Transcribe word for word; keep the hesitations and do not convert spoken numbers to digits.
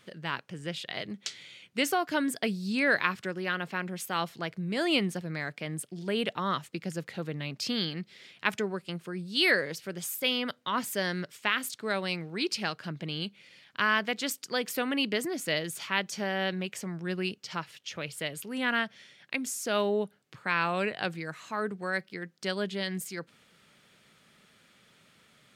that position. This all comes a year after Liana found herself, like millions of Americans, laid off because of covid nineteen after working for years for the same awesome, fast-growing retail company uh, that just, like so many businesses, had to make some really tough choices. Liana, I'm so proud of your hard work, your diligence, your